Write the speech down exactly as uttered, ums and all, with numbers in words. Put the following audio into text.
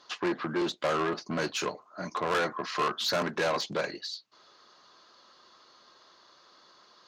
reproduced by Ruth Mitchell and choreographer Sammy Dallas Bayes.